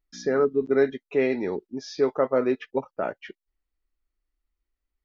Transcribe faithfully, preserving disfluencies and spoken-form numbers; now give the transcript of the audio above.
Cena do Grand Canyon em seu cavalete portátil.